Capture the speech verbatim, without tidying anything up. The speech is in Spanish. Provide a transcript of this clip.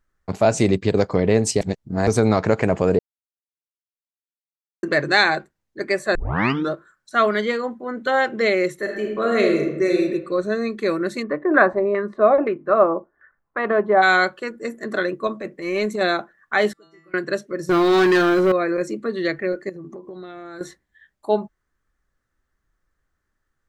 fácil y pierdo coherencia. Entonces no, creo que no podría. Es verdad lo que estás diciendo. O sea, uno llega a un punto de este tipo de, de, de cosas en que uno siente que lo hace bien solo y todo, pero ya que es- entrar en competencia, a discutir con otras personas o algo así, pues yo ya creo que es un poco más complejo.